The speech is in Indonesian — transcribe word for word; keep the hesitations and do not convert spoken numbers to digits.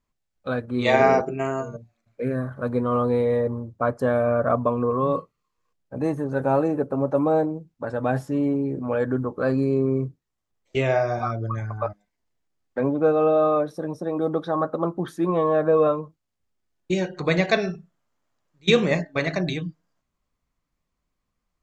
Lagi, Ya benar. iya, lagi nolongin pacar abang dulu. Nanti sesekali ketemu teman, basa-basi, mulai duduk lagi. Ya benar. Dan juga kalau sering-sering duduk sama teman pusing yang ada bang. Iya kebanyakan diem ya, kebanyakan diem.